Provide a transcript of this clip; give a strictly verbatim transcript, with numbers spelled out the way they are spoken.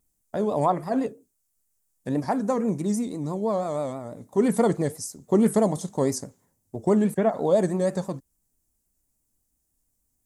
ايوه، هو على محل اللي محل الدوري الانجليزي ان هو كل الفرق بتنافس، كل الفرق ماتشات كويسه، وكل الفرق وارد ان هي تاخد.